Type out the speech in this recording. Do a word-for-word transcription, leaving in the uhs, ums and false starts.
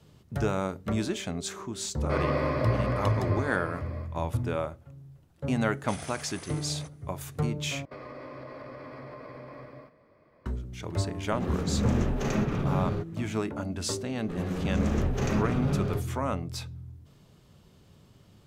The musicians who study and are aware of the inner complexities of each, shall we say, genres, uh, usually understand and can bring to the front